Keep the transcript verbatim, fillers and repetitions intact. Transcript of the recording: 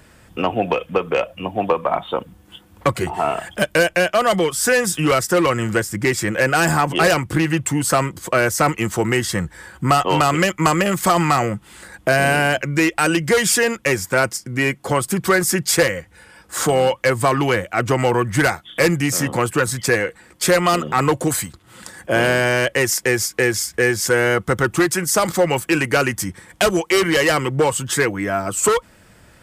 no no Okay. Uh-huh. Uh, uh, Honorable, since you are still on investigation, and I have, yeah. I am privy to some uh, some information. Ma, okay. ma, ma, ma, ma, ma, uh, mm. The allegation is that the constituency chair for Evaluate Ajomoro Jura, N D C mm. constituency chair, Chairman mm. Anokofi, uh, is is is is uh, perpetrating some form of illegality. Ewo area ya me boss chair we are so.